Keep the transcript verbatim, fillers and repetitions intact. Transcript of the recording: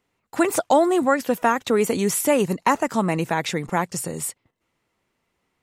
Quince only works with factories that use safe and ethical manufacturing practices.